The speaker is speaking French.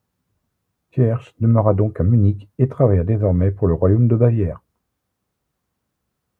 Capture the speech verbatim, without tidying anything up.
Thiersch demeura donc à Munich et travailla désormais pour le royaume de Bavière.